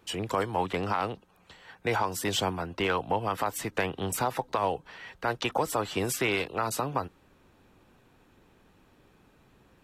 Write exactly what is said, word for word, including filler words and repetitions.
選舉冇影響。呢項線上民調冇辦法設定誤差幅度，但結果就顯示亞省民